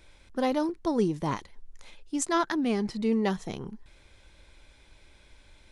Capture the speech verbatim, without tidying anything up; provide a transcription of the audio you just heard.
But I don't believe that. He's not a man to do nothing.